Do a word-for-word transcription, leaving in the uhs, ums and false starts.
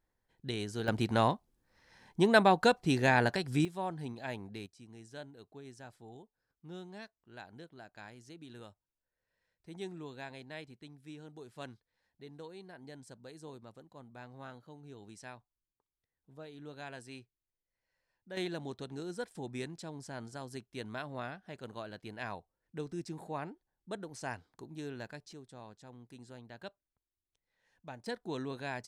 để rồi làm thịt nó. Những năm bao cấp thì gà là cách ví von hình ảnh để chỉ người dân ở quê ra phố ngơ ngác, lạ nước lạ cái, dễ bị lừa. Thế nhưng lùa gà ngày nay thì tinh vi hơn bội phần, đến nỗi nạn nhân sập bẫy rồi mà vẫn còn bàng hoàng không hiểu vì sao. Vậy lùa gà là gì? Đây là một thuật ngữ rất phổ biến trong sàn giao dịch tiền mã hóa hay còn gọi là tiền ảo, đầu tư chứng khoán, bất động sản cũng như là các chiêu trò trong kinh doanh đa cấp. Bản chất của lùa gà